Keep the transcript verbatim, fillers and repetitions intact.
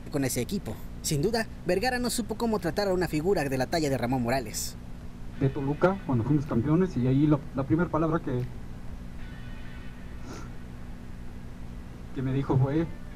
con ese equipo. Sin duda, Vergara no supo cómo tratar a una figura de la talla de Ramón Morales. De Toluca, cuando fuimos campeones, y ahí lo, la primera palabra que, que me dijo fue: